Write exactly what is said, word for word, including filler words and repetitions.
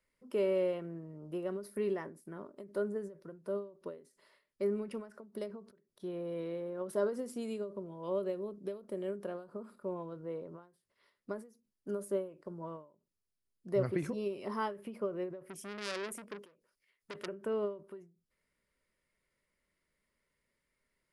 que, mm, digamos, freelance, ¿no? Entonces, de pronto, pues, es mucho más complejo porque, o sea, a veces sí digo como, oh, debo, debo tener un trabajo como de más, más, es- no sé, como de ¿Más fijo? oficina, ajá, fijo, de, de oficina o algo así, porque de pronto, pues,